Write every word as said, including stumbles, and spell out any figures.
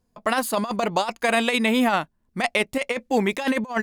ਆਪਣਾ ਸਮਾਂ ਬਰਬਾਦ ਕਰਨ ਲਈ ਨਹੀਂ ਹਾਂ! ਮੈਂ ਇੱਥੇ ਇਹ ਭੂਮਿਕਾ ਨਿਭਾਉਣ